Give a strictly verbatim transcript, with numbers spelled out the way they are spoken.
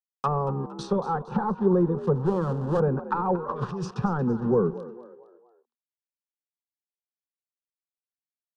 Um, so I calculated for them what an hour of his time is worth.